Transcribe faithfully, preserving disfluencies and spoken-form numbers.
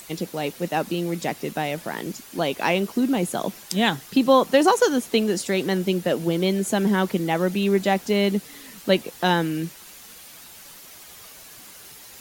romantic life without being rejected by a friend. Like, I include myself. Yeah. People, there's also this thing that straight men think that women somehow can never be rejected. Like, um,